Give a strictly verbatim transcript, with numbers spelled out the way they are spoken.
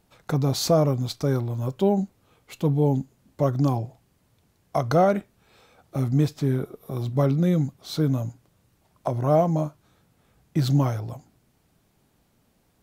когда Сара настояла на том, чтобы он прогнал Агарь вместе с больным сыном Авраама Измаилом.